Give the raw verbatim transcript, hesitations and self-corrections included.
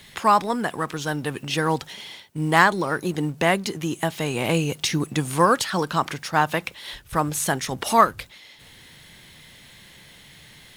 problem that Representative Gerald Nadler even begged the F A A to divert helicopter traffic from Central Park.